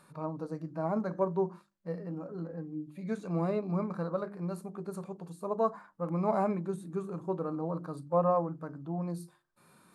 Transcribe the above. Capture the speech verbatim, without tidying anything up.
طبعا ممتازة جدا. عندك برضو آه، ال- ال- ال- في جزء مهم مهم، خلي بالك الناس ممكن تنسى تحطه في السلطة، رغم ان هو اهم جزء، جزء الخضرة اللي هو الكزبرة والبقدونس.